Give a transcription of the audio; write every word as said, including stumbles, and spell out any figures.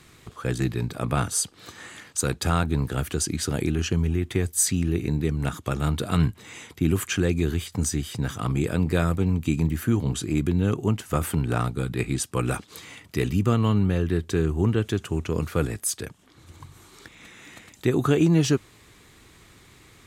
Präsident Abbas. Seit Tagen greift das israelische Militär Ziele in dem Nachbarland an. Die Luftschläge richten sich nach Armeeangaben gegen die Führungsebene und Waffenlager der Hisbollah. Der Libanon meldete hunderte Tote und Verletzte. Der ukrainische